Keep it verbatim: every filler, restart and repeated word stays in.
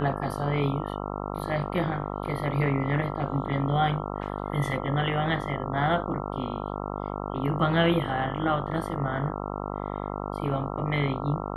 a la casa de ellos. Tú sabes que, ajá, que Sergio Junior está cumpliendo años. Pensé que no le iban a hacer nada porque ellos van a viajar la otra semana. Si van para Medellín.